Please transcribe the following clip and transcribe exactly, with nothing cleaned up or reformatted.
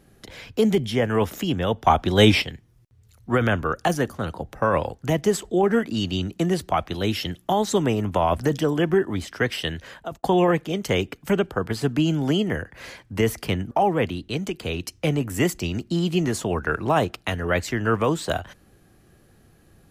in the general female population. Remember, as a clinical pearl, that disordered eating in this population also may involve the deliberate restriction of caloric intake for the purpose of being leaner. This can already indicate an existing eating disorder like anorexia nervosa,